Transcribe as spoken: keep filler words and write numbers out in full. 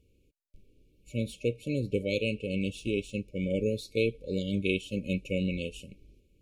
Transcription is divided into initiation, promoter escape, elongation, and termination.